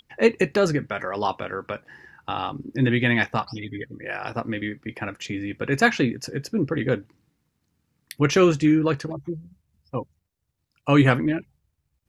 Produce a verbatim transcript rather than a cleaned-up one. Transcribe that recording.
It it does get better, a lot better, but um, in the beginning I thought maybe yeah I thought maybe it'd be kind of cheesy, but it's actually it's it's been pretty good. What shows do you like to watch? Oh oh, you haven't yet?